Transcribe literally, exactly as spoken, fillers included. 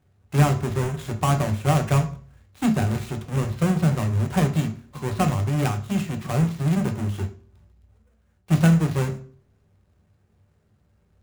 第二部分是八到十二章，记载了使徒们分散到犹太地和撒玛利亚继续传福音的故事。第三部分